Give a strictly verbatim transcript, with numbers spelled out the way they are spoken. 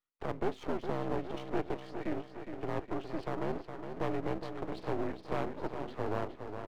També s'usa en la indústria tèxtil per al processament d'aliments com estabulitzant o conservant.